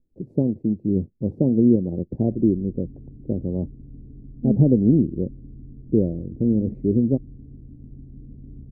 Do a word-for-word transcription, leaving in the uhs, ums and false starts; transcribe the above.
上个星期我上个月买了 tablet 那个叫什么 iPad mini， 对，他用了学生照。